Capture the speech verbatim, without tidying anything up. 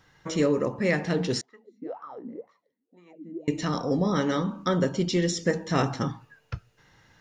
Qorti Ewropea tal-Ġustizzja qalet li d-dinjità umana għandha tiġi rispettata.